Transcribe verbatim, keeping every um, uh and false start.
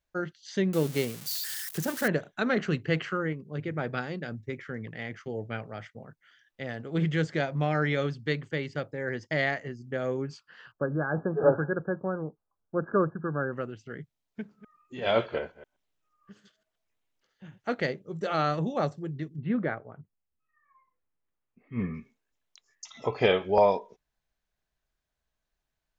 For single games, 'cause I'm trying to I'm actually picturing like, in my mind, I'm picturing an actual Mount Rushmore, and we just got Mario's big face up there, his hat, his nose, but, yeah, I think if we're gonna pick one, let's go with Super Mario Brothers three. Yeah, okay. Okay, uh, who else would do do you got one? Hmm. Okay, well